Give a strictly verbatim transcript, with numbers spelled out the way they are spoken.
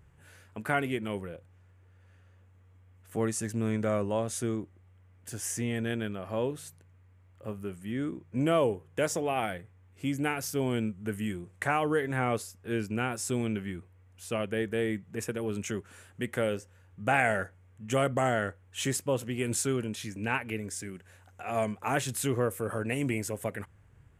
I'm kind of getting over that. forty-six million dollars lawsuit to C N N and the host of The View. No, that's a lie. He's not suing The View. Kyle Rittenhouse is not suing The View. Sorry, they they they said that wasn't true because Bayer, Joy Bayer, she's supposed to be getting sued and she's not getting sued. Um, I should sue her for her name being so fucking.